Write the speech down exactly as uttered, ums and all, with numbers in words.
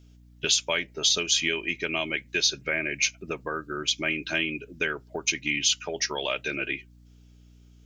Despite the socio-economic disadvantage, the Burghers maintained their Portuguese cultural identity.